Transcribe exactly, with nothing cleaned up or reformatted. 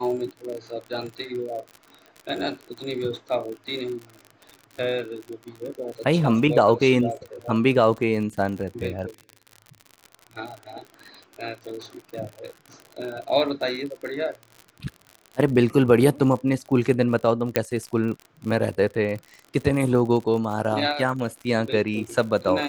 गाँव में थोड़ा-सा आप जानते ही हो आप, है ना? उतनी व्यवस्था होती नहीं है। खैर जो भी है बहुत भाई अच्छा हम भी बहुत गांव के अच्छी इन, बात है हम भी गांव के इंसान रहते हैं यार। बिल्कुल। हाँ, हाँ। अ, तो उसमें क्या है अ, और बताइए सब बढ़िया है? अरे बिल्कुल बढ़िया। तुम अपने स्कूल के दिन बताओ, तुम कैसे स्कूल में रहते थे, कितने लोगों को मारा, यार क्या मस्तियां करी, बिल्कुल, सब बताओ। नहीं